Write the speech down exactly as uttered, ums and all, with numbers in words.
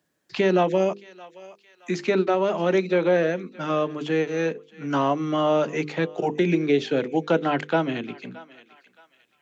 इसके अलावा इसके अलावा और एक जगह है, अ, मुझे नाम अ, एक है कोटिलिंगेश्वर, वो कर्नाटका में है लेकिन।